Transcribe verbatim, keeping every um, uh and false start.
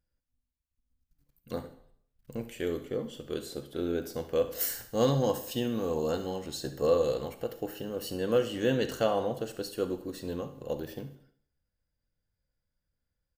Non. Ok, ok, ça peut être, ça peut être sympa. Non, non, un film, euh, ouais, non, je sais pas. euh, Non, je suis pas trop film au cinéma, j'y vais, mais très rarement. Toi, je sais pas si tu vas beaucoup au cinéma, voir des films.